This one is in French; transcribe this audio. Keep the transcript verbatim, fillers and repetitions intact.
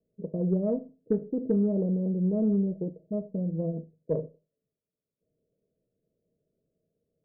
Royal pour soutenir l'amendement numéro trois cent vingt-sept.